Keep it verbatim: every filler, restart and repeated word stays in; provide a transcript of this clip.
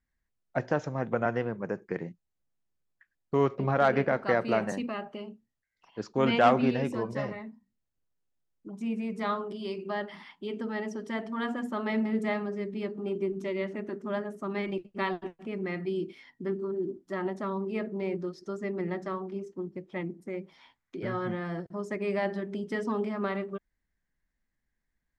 अच्छा समाज बनाने में मदद करें। तो ये तुम्हारा तो आगे ये का तो क्या काफी प्लान है? अच्छी बात है। स्कूल मैंने भी जाओगी यही नहीं सोचा घूमने? है। जी जी, जाऊंगी एक बार। ये तो मैंने सोचा है, थोड़ा सा समय मिल जाए मुझे भी अपनी दिनचर्या से, तो थोड़ा सा समय निकाल के मैं भी बिल्कुल जाना चाहूंगी, अपने दोस्तों से मिलना चाहूंगी, स्कूल के फ्रेंड से। हम्म और हम्म। अ, हो सकेगा जो टीचर्स होंगे हमारे